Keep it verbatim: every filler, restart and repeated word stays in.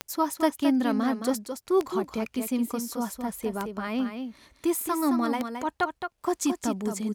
स्वास्थ्य केन्द्रमा जस्तो घटिया किसिमको स्वास्थ्य सेवा पाएँ त्यससँग मलाई पटक्क चित्त बुझेन।